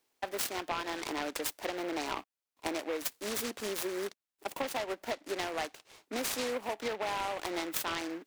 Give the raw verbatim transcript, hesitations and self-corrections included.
have the stamp on them, and I would just put them in the mail. And it was easy peasy. Of course, I would put, you know, like, miss you, hope you're well, and then sign